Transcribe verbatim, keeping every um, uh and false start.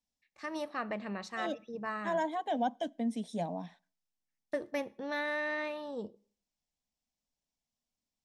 ถ้ามีความเป็นธรรมชาติให้ตึกพี่บ้างอ่ะแล้วถ้าเกิดว่าตึกเป็นสีเขียวอ่ะตึกเป็นไม่